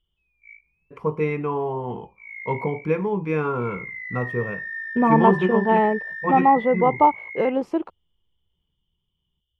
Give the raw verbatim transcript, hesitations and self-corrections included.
Protéines en, en complément ou bien naturel? Tu Non, manges des compléments? naturel. Non, des non, je bois compléments? pas. Euh, le seul